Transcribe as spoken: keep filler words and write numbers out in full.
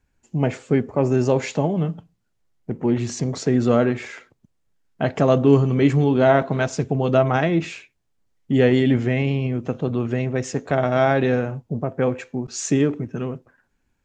Mas foi por causa da exaustão, né? Depois de cinco, seis horas, aquela dor no mesmo lugar começa a incomodar mais. E aí ele vem, o tatuador vem, vai secar a área com papel, tipo, seco, entendeu?